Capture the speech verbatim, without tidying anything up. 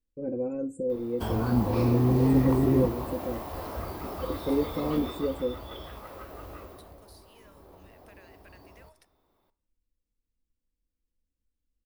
Garbanzo y eso, mucho cocido, mucho todo. El frío está delicioso.